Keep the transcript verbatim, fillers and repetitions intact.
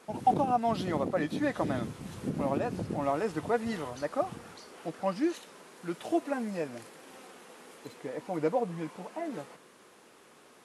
Encore à manger, on va pas les tuer quand même. On leur laisse, on leur laisse de quoi vivre, d'accord? On prend juste le trop plein de miel. Parce qu'elles font d'abord du miel pour elles.